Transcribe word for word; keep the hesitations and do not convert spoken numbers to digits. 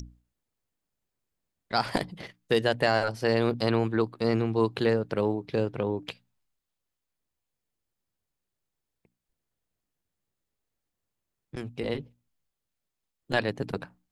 Ah, entonces ya te vas en un, en un, blu- en un bucle, de otro bucle, de otro bucle. Ok, dale, te toca.